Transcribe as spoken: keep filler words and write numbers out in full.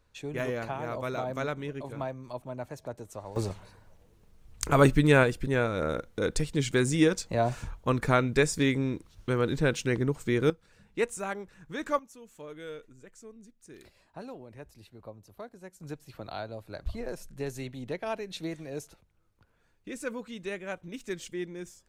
Schön ja, lokal ja, ja, weil, auf, meinem, weil Amerika. Auf, meinem, auf meiner Festplatte zu Hause. Aber ich bin ja, ich bin ja äh, technisch versiert ja. und kann deswegen, wenn mein Internet schnell genug wäre, jetzt sagen, willkommen zu Folge sechsundsiebzig. Hallo und herzlich willkommen zu Folge sechsundsiebzig von I Love Lab. Hier ist der Sebi, der gerade in Schweden ist. Hier ist der Wookie, der gerade nicht in Schweden ist.